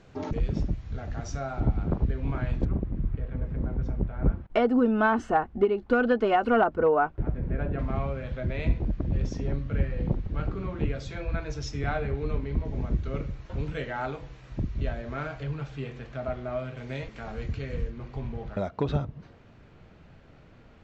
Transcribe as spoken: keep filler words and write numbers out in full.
Es la casa de un maestro, que es René Fernández Santana. Edwin Maza, director de Teatro La Proa. Atender al llamado de René es siempre, más que una obligación, una necesidad de uno mismo como actor, un regalo. Y además es una fiesta estar al lado de René cada vez que nos convoca. Las cosas